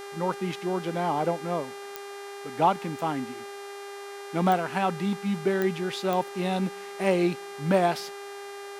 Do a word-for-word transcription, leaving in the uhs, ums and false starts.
Northeast Georgia now, I don't know. But God can find you. No matter how deep you've buried yourself in a mess,